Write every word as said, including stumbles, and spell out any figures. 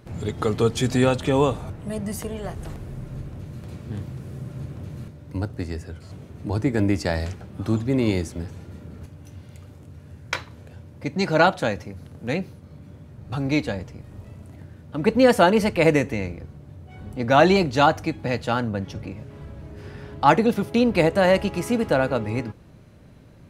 अरे कल तो अच्छी थी, आज क्या हुआ? मैं दूसरी लाता हूँ। मत पीजिए सर, बहुत ही गंदी चाय है, दूध भी नहीं है इसमें। कितनी खराब चाय थी, नहीं भंगी चाय थी। हम कितनी आसानी से कह देते हैं ये ये गाली एक जात की पहचान बन चुकी है। आर्टिकल पंद्रह कहता है कि किसी भी तरह का भेद